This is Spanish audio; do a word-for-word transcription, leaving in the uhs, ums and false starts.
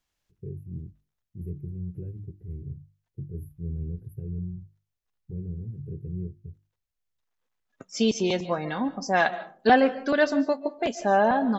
Pues y, y sé que es un clásico que, que, pues me imagino que está bien bueno, ¿no? Entretenido, pues. Sí, sí, es bueno. O sea, la lectura es un poco pesada,